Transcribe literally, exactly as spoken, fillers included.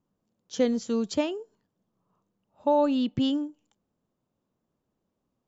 Chen Sucheng, Ho Yee Ping